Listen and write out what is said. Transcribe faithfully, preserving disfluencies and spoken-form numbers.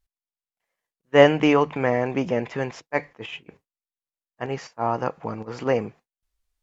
Then the old man began to inspect the sheep, and he saw that one was lame.